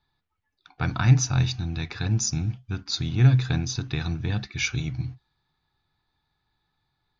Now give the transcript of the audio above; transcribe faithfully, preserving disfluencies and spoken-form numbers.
Beim Einzeichnen der Grenzen wird zu jeder Grenze deren Wert geschrieben.